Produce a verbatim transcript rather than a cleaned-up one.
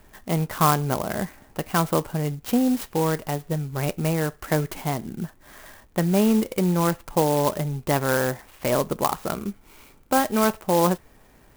and Con Miller. The council appointed James Ford as the mayor pro tem. The Maine and North Pole endeavor failed to blossom, but North Pole